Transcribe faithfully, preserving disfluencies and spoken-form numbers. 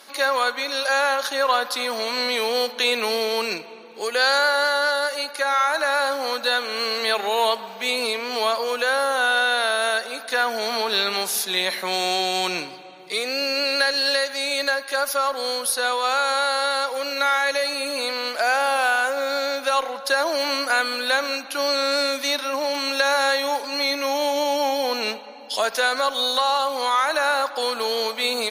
وبالآخرة هم يوقنون أولئك على هدى من ربهم وأولئك هم المفلحون إن الذين كفروا سواء عليهم أنذرتهم أم لم تنذرهم لا يؤمنون ختم الله على قلوبهم